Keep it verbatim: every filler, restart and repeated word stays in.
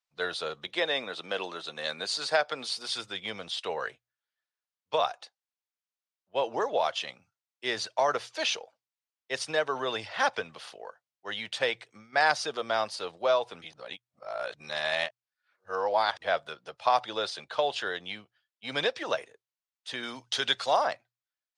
There's a beginning, there's a middle, there's an end. This is happens. This is the human story. But what we're watching is artificial. It's never really happened before, where you take massive amounts of wealth and uh, nah, or you have the, the populace and culture, and you you manipulate it to to decline.